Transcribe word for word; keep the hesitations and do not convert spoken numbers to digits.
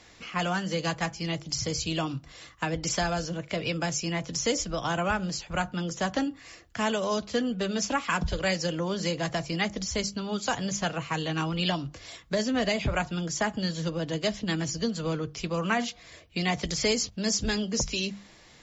حلوان زيغاتات يونايتد ستيتس يلوم عبد السابع زركب إمباسي يونايتد ستيتس بقربة مسحبرات منقساتن قالوا أوتن بمسرح عبد تغراي زلو زيغاتات يونايتد ستيتس نموصة نسرح لنا ونيلوم بزم داي حبرات منقسات نزهو بدقف نمسجن زبولو تيبورناج يونايتد ستيتس مس منقستي